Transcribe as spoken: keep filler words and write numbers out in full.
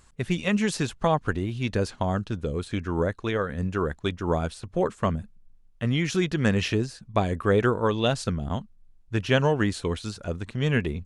If he injures his property, he does harm to those who directly or indirectly derive support from it, and usually diminishes, by a greater or less amount, the general resources of the community.